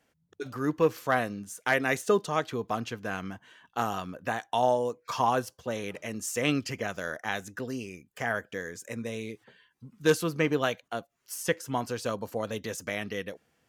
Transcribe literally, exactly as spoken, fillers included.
a group of friends, and I still talk to a bunch of them, um, that all cosplayed and sang together as Glee characters. And they, this was maybe like a six months or so before they disbanded